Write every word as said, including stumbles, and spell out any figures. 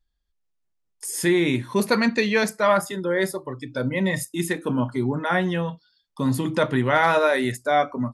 Sí, justamente yo estaba haciendo eso porque también es- hice como que un año consulta privada y estaba como